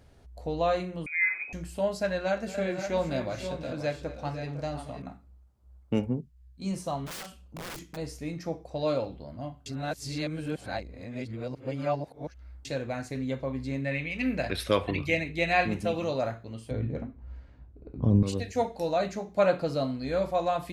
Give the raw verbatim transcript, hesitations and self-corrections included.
kolay mı? Çünkü son senelerde şöyle bir şey olmaya başladı. Özellikle pandemiden sonra. Hı hı. İnsanlar bu mesleğin çok kolay olduğunu, ben senin yapabileceğinden eminim de hani genel bir tavır olarak bunu söylüyorum. Anladım. İşte çok kolay, çok para kazanılıyor falan filan.